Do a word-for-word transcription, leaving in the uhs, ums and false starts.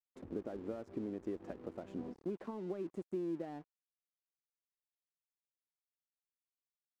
the diverse community of tech professionals. We can't wait to see you there.